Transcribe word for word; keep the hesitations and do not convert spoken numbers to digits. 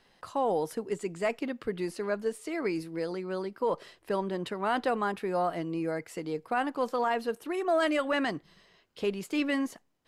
Coles, who is executive producer of the series. Really, really cool. Filmed in Toronto, Montreal, and New York City. It chronicles the lives of three millennial women. Katie Stevens,